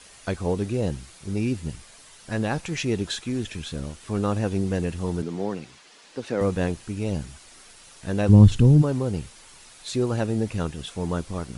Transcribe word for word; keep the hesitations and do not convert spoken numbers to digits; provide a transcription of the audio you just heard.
I called again in the evening, and after she had excused herself for not having been at home in the morning, the faro bank began, and I lost all my money, still having the Countess for my partner.